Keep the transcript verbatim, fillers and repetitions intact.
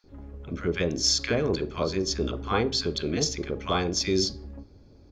and prevents scale deposits in the pipes of domestic appliances